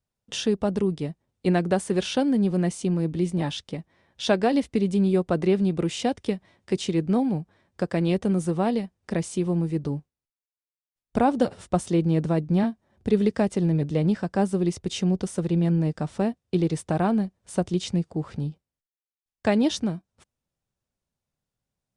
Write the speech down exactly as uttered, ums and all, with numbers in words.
Лучшие подруги, иногда совершенно невыносимые близняшки, шагали впереди нее по древней брусчатке к очередному, как они это называли, красивому виду. Правда, в последние два дня привлекательными для них оказывались почему-то современные кафе или рестораны с отличной кухней. Конечно,